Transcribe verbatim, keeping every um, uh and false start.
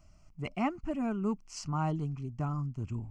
The Emperor looked smilingly down the room.